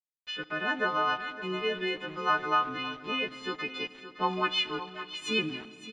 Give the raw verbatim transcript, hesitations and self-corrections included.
Помочь сильно.